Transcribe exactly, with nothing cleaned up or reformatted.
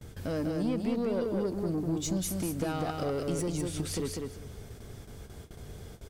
nije bilo uvek u mogućnosti da izađu u susret